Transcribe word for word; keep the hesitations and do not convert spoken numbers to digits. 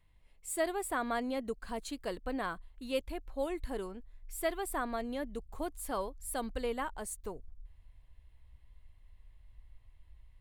सर्वसामान्य दुःखाची कल्पना येथे फोल ठरून सर्वसामान्य दुःखोत्सव संपलेला असतो.